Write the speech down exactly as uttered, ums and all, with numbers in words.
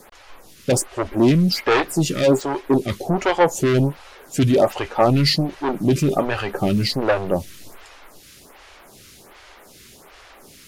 Das Problem stellt sich also in akuterer Form für die afrikanischen und mittelamerikanischen Länder.